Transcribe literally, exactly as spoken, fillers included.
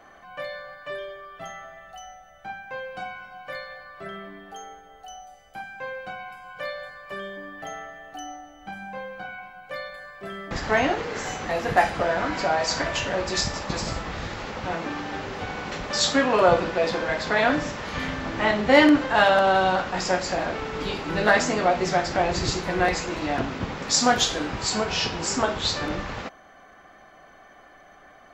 Crayons as a background, so I scratch, I just just um, scribble all over the place with the wax crayons, and then uh, I start to. You, the nice thing about these wax crayons is you can nicely um, smudge them, smudge and smudge them.